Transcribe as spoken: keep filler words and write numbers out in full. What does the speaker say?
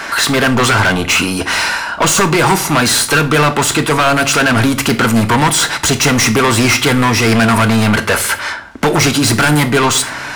směrem do zahraničí. Osobě Hofmeister byla poskytována členem hlídky první pomoc, přičemž bylo zjištěno, že jmenovaný je mrtev. Použití zbraně bylo